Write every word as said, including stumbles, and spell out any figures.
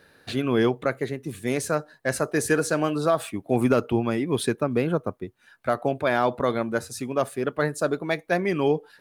imagino eu, para que a gente vença essa terceira semana do desafio. Convido a turma aí, você também, J P, para acompanhar o programa dessa segunda-feira, para a gente saber como é que terminou